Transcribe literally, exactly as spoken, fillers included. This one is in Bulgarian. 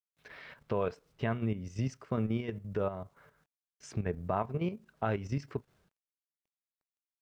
Тоест, тя не изисква ние да сме бавни, а изисква